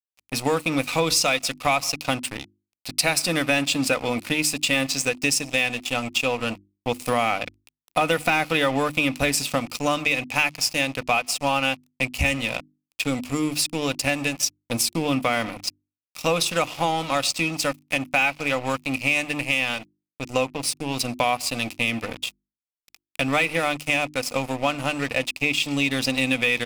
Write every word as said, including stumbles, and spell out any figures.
is working with host sites across the country to test interventions that will increase the chances that disadvantaged young children will thrive. Other faculty are working in places from Colombia and Pakistan to Botswana and Kenya to improve school attendance and school environments. Closer to home, our students are, and faculty are working hand in hand with local schools in Boston and Cambridge. And right here on campus, over one hundred education leaders and innovators